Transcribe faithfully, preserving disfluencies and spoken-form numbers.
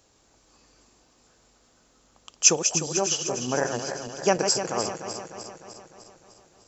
Че, охуел, что ли, мразь? Яндекс открой.